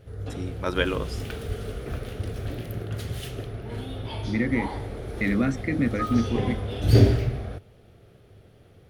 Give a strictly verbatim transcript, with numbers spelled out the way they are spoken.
Sí, más veloz. Mira que el básquet me parece un deporte